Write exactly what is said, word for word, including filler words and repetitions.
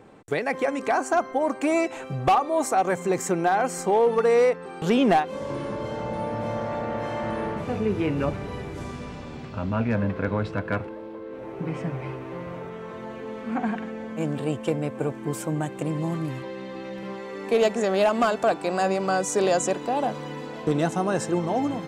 Ven aquí a mi casa porque vamos a reflexionar sobre Rina. ¿Estás leyendo? Amalia me entregó esta carta. Bésame. Enrique me propuso matrimonio. Quería que se viera mal para que nadie más se le acercara. Tenía fama de ser un ogro.